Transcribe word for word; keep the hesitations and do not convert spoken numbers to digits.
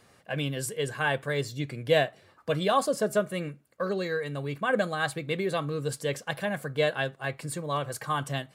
I mean, is, is high praise as you can get. But he also said something earlier in the week, might have been last week, maybe it was on Move the Sticks. I kind of forget. I, I consume a lot of his content.